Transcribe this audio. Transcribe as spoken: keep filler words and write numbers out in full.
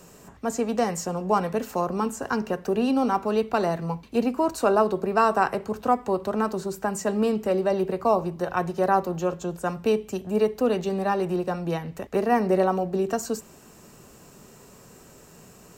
Ma si evidenziano buone performance anche a Torino, Napoli e Palermo. Il ricorso all'auto privata è purtroppo tornato sostanzialmente ai livelli pre-Covid, ha dichiarato Giorgio Zampetti, direttore generale di Legambiente, per rendere la mobilità sostenibile